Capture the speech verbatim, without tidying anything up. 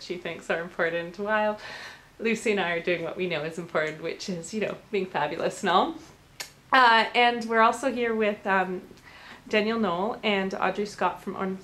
she thinks are important, while Lucy and I are doing what we know is important, which is, you know, being fabulous and all. Uh, and we're also here with um, Daniel Knoll and Audrey Scott from